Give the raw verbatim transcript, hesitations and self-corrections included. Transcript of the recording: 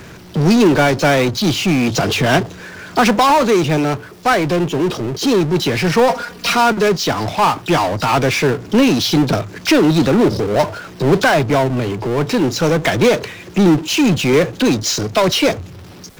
不应该再继续掌权。二十八号这一天呢，拜登总统进一步解释说，他的讲话表达的是内心的正义的怒火，不代表美国政策的改变，并拒绝对此道歉。